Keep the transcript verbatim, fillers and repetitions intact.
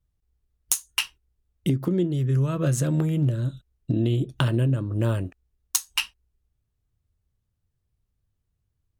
ikumi n'ibiri wabazamu ina ni ana na munaana.